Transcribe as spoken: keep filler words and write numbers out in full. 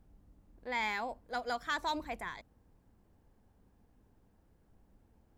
แล้วแล้วค่าซ่อมใครจ่าย